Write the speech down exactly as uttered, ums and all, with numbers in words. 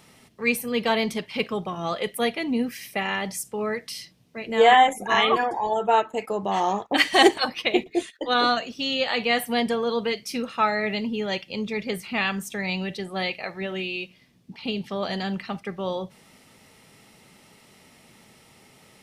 recently got into pickleball. It's like a new fad sport right now. Yes, I know all about pickleball. Okay. Well, he, I guess, went a little bit too hard and he like injured his hamstring, which is like a really painful and uncomfortable